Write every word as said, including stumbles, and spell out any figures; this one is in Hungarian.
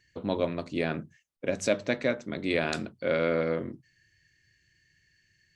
magamnak ilyen recepteket, meg ilyen ö,